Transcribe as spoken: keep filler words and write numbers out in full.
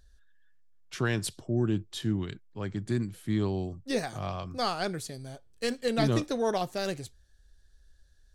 transported to it. Like it didn't feel. Yeah. Um, no, I understand that. And, and I know, think the word authentic is